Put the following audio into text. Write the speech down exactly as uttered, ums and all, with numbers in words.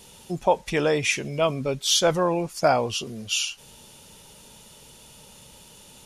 The population numbered several thousands.